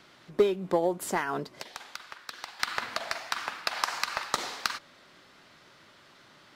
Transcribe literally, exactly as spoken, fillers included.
big, bold sound.